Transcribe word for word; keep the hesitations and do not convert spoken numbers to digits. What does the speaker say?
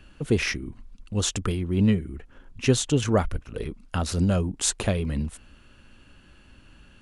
of issue was to be renewed just as rapidly as the notes came in.